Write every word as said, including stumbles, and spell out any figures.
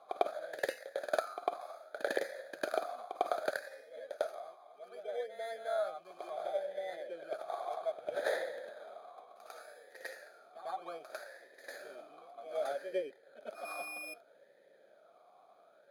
That way.